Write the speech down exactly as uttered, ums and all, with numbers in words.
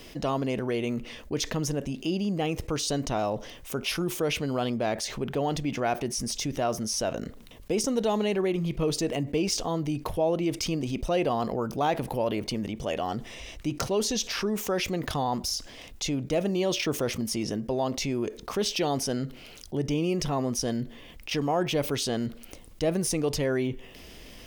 Dominator rating, which comes in at the eighty-ninth percentile for true freshman running backs who would go on to be drafted since two thousand seven. Based on the Dominator rating he posted and based on the quality of team that he played on, or lack of quality of team that he played on, the closest true freshman comps to Devin Neal's true freshman season belong to Chris Johnson, LaDainian Tomlinson, Jermar Jefferson, Devin Singletary,